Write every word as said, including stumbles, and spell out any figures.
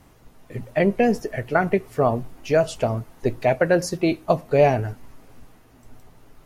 It enters the Atlantic from Georgetown, the capital city of Guyana.